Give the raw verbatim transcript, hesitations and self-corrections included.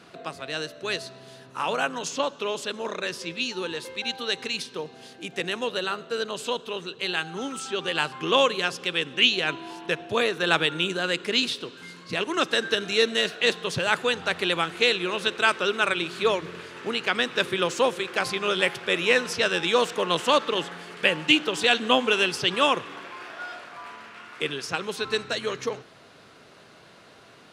pasaría después. Ahora nosotros hemos recibido el Espíritu de Cristo y tenemos delante de nosotros el anuncio de las glorias que vendrían después de la venida de Cristo. Si alguno está entendiendo esto, se da cuenta que el Evangelio no se trata de una religión únicamente filosófica, sino de la experiencia de Dios con nosotros. Bendito sea el nombre del Señor. En el Salmo setenta y ocho